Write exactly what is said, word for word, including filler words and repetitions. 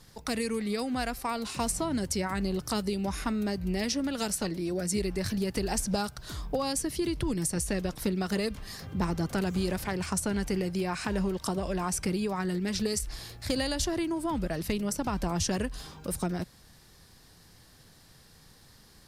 أقرر اليوم رفع الحصانة عن القاضي محمد ناجم الغرسلي وزير الداخلية الأسبق وسفير تونس السابق في المغرب بعد طلب رفع الحصانة الذي أحاله القضاء العسكري على المجلس خلال شهر نوفمبر ألفين وسبعة عشر وفق ما